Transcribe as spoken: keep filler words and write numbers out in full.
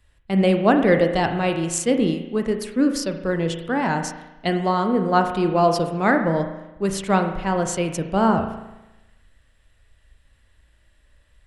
And they wondered at that mighty city, with its roofs of burnished brass, and long and lofty walls of marble, with strong palisades above.